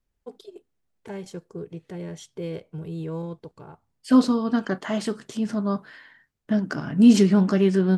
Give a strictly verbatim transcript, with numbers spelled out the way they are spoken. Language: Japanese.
早期退職、リタイアしてもいいよとか。そうそう、なんか退職金、その、なんかにじゅうよんかげつぶん